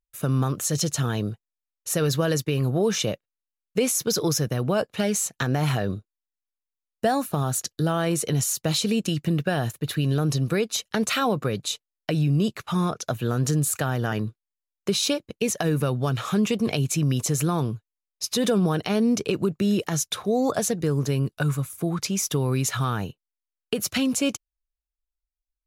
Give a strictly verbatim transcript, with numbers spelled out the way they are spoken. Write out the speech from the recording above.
for months at a time. So as well as being a warship, this was also their workplace and their home. Belfast lies in a specially deepened berth between London Bridge and Tower Bridge, a unique part of London's skyline. The ship is over one hundred eighty metres long. Stood on one end, it would be as tall as a building over forty stories high. It's painted